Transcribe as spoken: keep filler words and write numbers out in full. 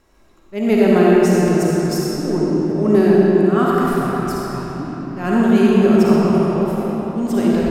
Wenn wir der Meinung sind, dass wir das tun, ohne nachgefragt zu haben, dann regen wir uns auch noch auf, unsere Interpretation